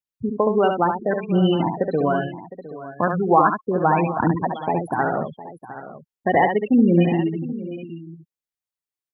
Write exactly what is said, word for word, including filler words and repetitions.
people who have left their pain at the door, or who walk through life untouched by sorrow. But as a community,